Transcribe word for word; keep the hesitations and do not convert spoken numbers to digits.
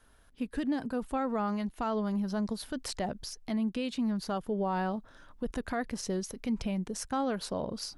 He could not go far wrong in following his uncle's footsteps and engaging himself a while with the carcasses that contained the scholar souls.